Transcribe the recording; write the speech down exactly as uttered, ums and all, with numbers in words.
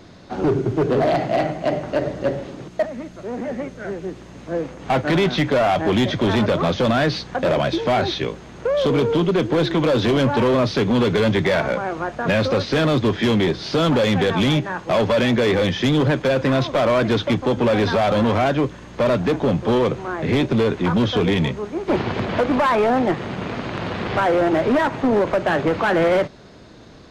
A crítica a políticos internacionais era mais fácil, sobretudo depois que o Brasil entrou na Segunda Grande Guerra. Nestas cenas do filme Samba em Berlim, Alvarenga e Ranchinho repetem as paródias que popularizaram no rádio para decompor Hitler e Mussolini. É de Baiana. Baiana. E a sua fantasia, qual é?